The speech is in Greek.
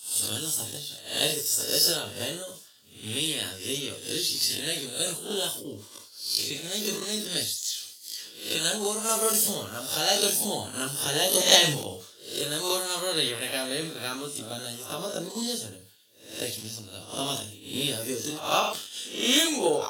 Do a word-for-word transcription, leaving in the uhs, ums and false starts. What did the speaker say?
Μένω στα τέσσερα. Έρχεται στα τέσσερα, μπαίνω. Μία, δύο, τρεις και ξεκινάει και με κάνει χούλα χού. Και ξεκινάει και βρunάει τη μέση της. Και να μην μπορώ να βρω ρυθμό, να μου χαλάει το ρυθμό, να μου χαλάει το tempo. Και να μην μπορώ να βρω ρε και βρέκα με έμεικα γάμω την Παναγία. Σταμάτα, μην κουλιάσαι ρε. Εντάξει, μην σταματάω. Σταμάτα. Μία, δύο, τρεις, απ, ίγκο.